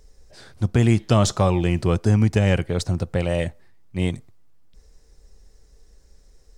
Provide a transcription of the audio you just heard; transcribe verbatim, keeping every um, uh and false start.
no pelit taas kalliintuu, että ei ole mitään järkeä ostaa näitä pelejä. Niin